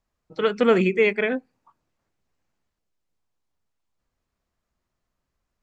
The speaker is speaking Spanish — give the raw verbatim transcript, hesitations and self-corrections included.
Tú, lo- tú lo dijiste, yo creo.